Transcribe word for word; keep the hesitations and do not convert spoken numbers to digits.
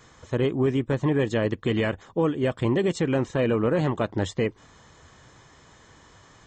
wezipesini berja edip gelýär. Ol ýakynda geçirilen saýlawlara hem gatnaşdy.